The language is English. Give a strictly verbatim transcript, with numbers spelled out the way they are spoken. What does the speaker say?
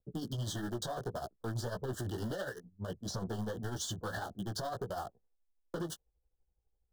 be easier to talk about. For example, if you're getting married, it might be something that you're super happy to talk about. But if